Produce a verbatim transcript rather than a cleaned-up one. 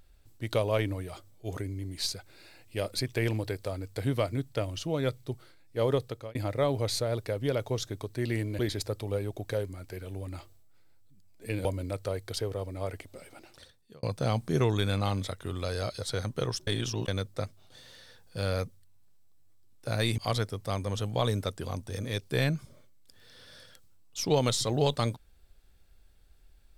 pikalainoja uhrin nimissä. Ja sitten ilmoitetaan, että hyvä, nyt tämä on suojattu ja odottakaa ihan rauhassa, älkää vielä koskeko tiliinne. Poliisista tulee joku käymään teidän luona huomenna tai seuraavana arkipäivänä. Joo, tämä on pirullinen ansa kyllä ja, ja sehän perustuu siihen, että ää, tämä asetetaan tämmöisen valintatilanteen eteen. Suomessa luotanko